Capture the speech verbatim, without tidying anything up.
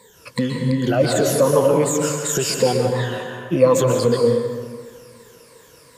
wie leicht es dann noch ist, sich dann eher so eine, so eine